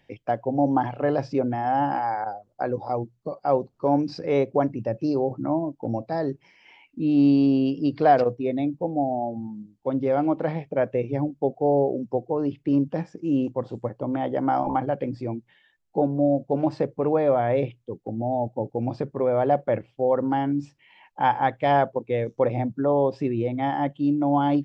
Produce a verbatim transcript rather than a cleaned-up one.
está como más relacionada a, a los out, outcomes eh, cuantitativos, ¿no? Como tal. Y, y claro, tienen como, conllevan otras estrategias un poco, un poco distintas y por supuesto me ha llamado más la atención cómo, cómo se prueba esto, cómo, cómo se prueba la performance a, acá, porque por ejemplo, si bien a, aquí no hay